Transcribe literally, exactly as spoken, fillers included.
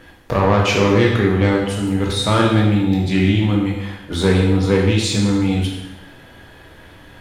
Права человека являются универсальными, неделимыми, взаимозависимыми.